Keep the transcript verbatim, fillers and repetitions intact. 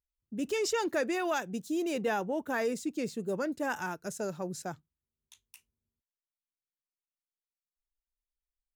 Bikin shan kabewa biki ne da bokaye suke shugabanta a ƙasar Hausa.